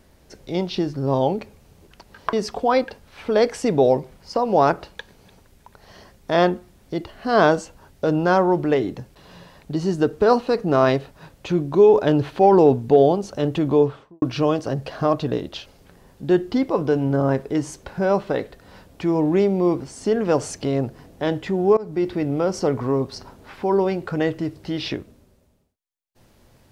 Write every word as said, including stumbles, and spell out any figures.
inches long. It's quite flexible somewhat, and it has a narrow blade. This is the perfect knife to go and follow bones and to go through joints and cartilage. The tip of the knife is perfect to remove silver skin and to work between muscle groups following connective tissue.